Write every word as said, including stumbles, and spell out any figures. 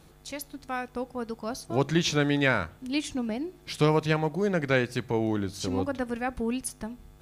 Често това толкова докосва. Вот лично меня. Лично мен. Что вот я могу иногда идти по улице. Че вот, мога да вървя по улицата.